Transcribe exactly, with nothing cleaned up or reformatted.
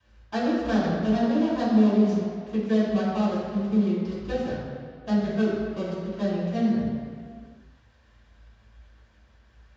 I was glad that I may have had more reason to dread my father's continued displeasure, than to hope for his returning tenderness.